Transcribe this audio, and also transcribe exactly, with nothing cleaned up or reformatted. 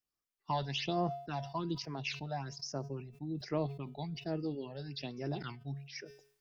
پادشاه در حالی که مشغول اسب‌سواری بود، راه را گم کرد و وارد جنگل انبوهی شد.